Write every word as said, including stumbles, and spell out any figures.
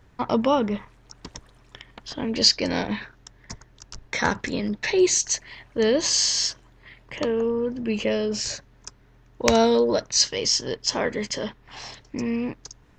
not a bug. So I'm just gonna copy and paste this code because, well, let's face it, it's harder to mm,